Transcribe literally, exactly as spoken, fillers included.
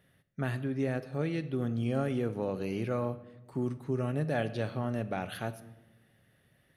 محدودیت‌های دنیای واقعی را کورکورانه در جهان برخط